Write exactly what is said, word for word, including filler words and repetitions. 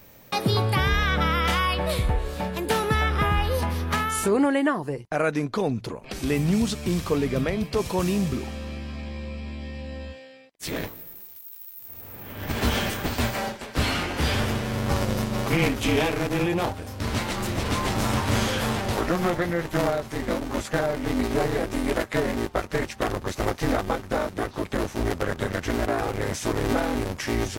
Sono le nove. Radio Incontro, le news in collegamento con In Blu. Il G R delle nove. Buongiorno e ben ritrovati da uno scali. Migliaia di iracheni partecipano questa mattina a Baghdad al corteo funebre del generale Soleimani ucciso